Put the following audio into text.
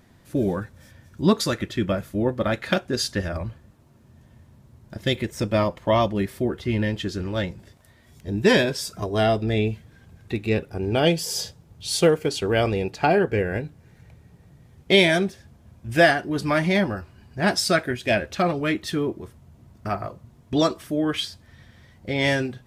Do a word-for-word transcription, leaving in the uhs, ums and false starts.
four. It looks like a two by four, but I cut this down. I think it's about probably fourteen inches in length. And this allowed me to get a nice surface around the entire bearing. And that was my hammer. That sucker's got a ton of weight to it with uh, blunt force, and